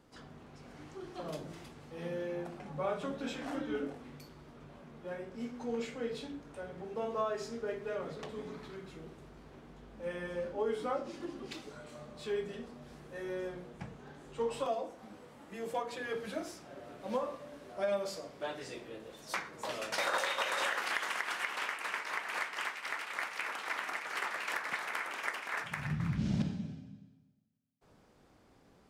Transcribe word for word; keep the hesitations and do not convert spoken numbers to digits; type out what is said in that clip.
Tamam. Ee, ben çok teşekkür ediyorum. Yani ilk konuşma için yani bundan daha iyisini bekleyemezdim. Too good to be true. Ee, o yüzden şey değil. Ee, çok sağ ol. Bir ufak şey yapacağız ama ayağına sağ ol. Ben teşekkür ederim. Sağ ol.